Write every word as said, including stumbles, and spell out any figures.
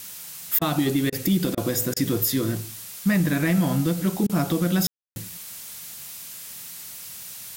Fabio è divertito da questa situazione, mentre Raimondo è preoccupato per la